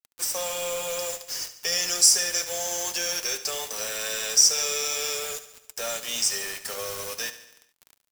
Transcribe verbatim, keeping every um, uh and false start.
fort, et nous célébrons Dieu de tendresse, ta miséricorde.